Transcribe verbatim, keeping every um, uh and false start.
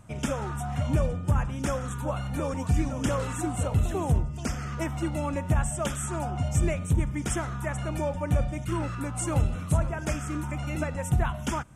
Nobody knows what Lordy Q knows. Who's a fool? If you wanna die so soon, snakes get returned. That's the moral of the group platoon. All y'all lazy niggas better stop front.